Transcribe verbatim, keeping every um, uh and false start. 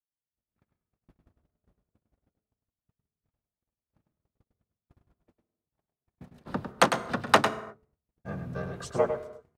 And then extract